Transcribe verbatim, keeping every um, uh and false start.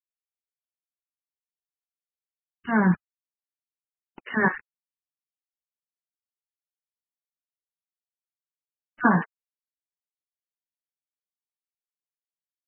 ค่ะ ค่ะ ค่ะ